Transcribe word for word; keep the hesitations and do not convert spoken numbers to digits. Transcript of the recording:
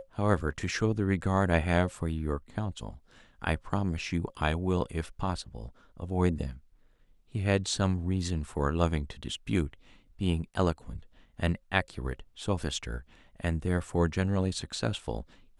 However, to show the regard I have for your counsel, I promise you I will, if possible, avoid them. He had some reason for loving to dispute, being eloquent, an accurate sophister, and therefore generally successful